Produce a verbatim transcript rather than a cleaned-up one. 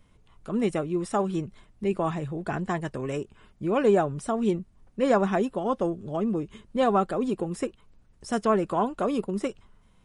咁你就要修憲，呢個係好簡單嘅道理。如果你又唔修憲，你又喺嗰度曖昧，你又話九二共識，實在嚟講，九二共識